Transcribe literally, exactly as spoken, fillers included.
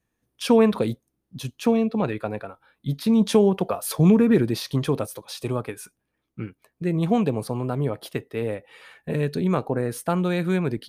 ちょうえんとかじゅっちょうえんとまでいかないかな。いち、にちょうとか、そのレベルで資金調達とかしてるわけです。うん。で、日本でもその波は来てて、えっと、今これ、スタンド エフエム で聞